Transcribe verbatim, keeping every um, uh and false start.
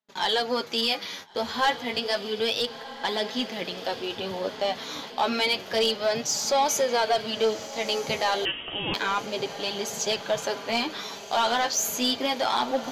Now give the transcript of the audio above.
अलग होती है। तो हर थ्रेडिंग का वीडियो एक अलग ही थ्रेडिंग का वीडियो होता है और मैंने करीबन सौ से ज़्यादा वीडियो थ्रेडिंग के डाल, आप मेरे प्लेलिस्ट चेक कर सकते हैं। और अगर आप सीख रहे हैं तो आपको